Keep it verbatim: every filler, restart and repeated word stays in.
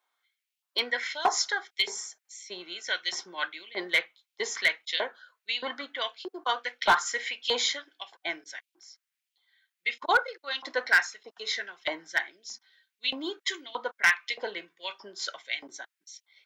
In the first of this series or this module, in le this lecture, we will be talking about the classification of enzymes. Before we go into the classification of enzymes, we need to know the practical importance of enzymes.